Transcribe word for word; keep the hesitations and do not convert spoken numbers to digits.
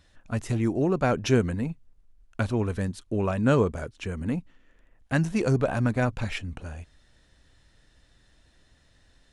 I tell you all about Germany, at all events all I know about Germany, and the Oberammergau Passion Play.